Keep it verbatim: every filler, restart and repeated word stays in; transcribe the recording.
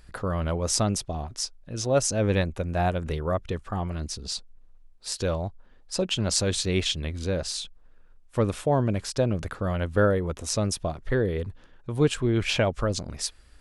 corona with sunspots is less evident than that of the eruptive prominences. Still, such an association exists, for the form and extent of the corona vary with the sunspot period, of which we shall presently speak.